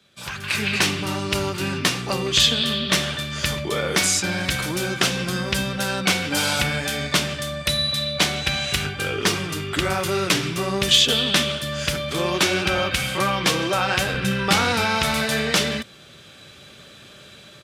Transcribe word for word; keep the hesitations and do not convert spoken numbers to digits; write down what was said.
I killed my love in the ocean, where it sank with the moon and the night. Oh, gravity motion pulled it up from the light in my